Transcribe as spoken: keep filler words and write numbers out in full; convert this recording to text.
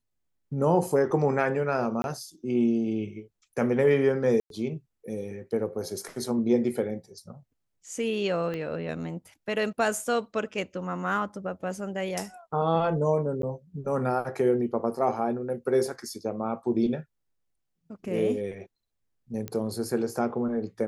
No, fue como un año nada más y también he vivido en Medellín, eh, pero pues es que son bien diferentes, ¿no? Sí, obvio, obviamente. Pero en Pasto, porque tu mamá o tu papá son de allá. Ah, no, no, no, no, nada que ver. Mi papá trabajaba en una empresa que se llama Purina, Ok. eh, entonces él estaba como en el tema